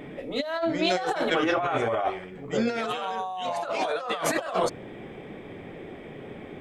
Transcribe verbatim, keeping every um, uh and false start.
みんな、皆さんにも広がらないから。みんな寄せてる。生田とかだって痩せたもん。